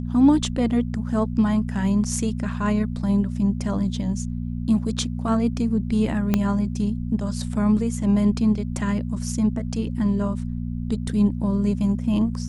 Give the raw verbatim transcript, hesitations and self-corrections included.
How much better to help mankind seek a higher plane of intelligence in which equality would be a reality, thus firmly cementing the tie of sympathy and love between all living things?